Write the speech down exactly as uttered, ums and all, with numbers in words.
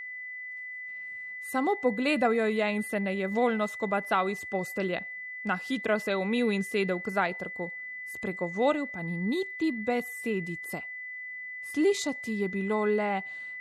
Samo pogledal jo je in se nejevoljno skobacal iz postelje. Na hitro se je umil in sedel k zajtrku. Spregovoril pa ni niti besedice. Slišati je bilo le